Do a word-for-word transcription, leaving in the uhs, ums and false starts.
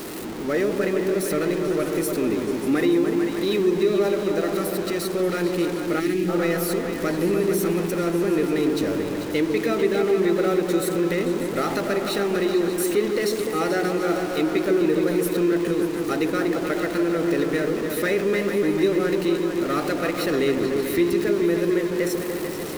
వయోపరిమితిలో సడలింపు వర్తిస్తుంది మరియు ఈ ఉద్యోగాలకు దరఖాస్తు చేసుకోవడానికి ప్రారంభ వయస్సు పద్దెనిమిది సంవత్సరాలుగా నిర్ణయించారు. ఎంపిక విధానం వివరాలు చూసుకుంటే రాత పరీక్ష మరియు స్కిల్ టెస్ట్ ఆధారంగా ఎంపికలు నిర్వహిస్తున్నట్లు అధికారిక ప్రకటనలో తెలిపారు. ఫైర్మెన్ ఉద్యోగానికి రాత పరీక్ష లేదు. Physical measurement test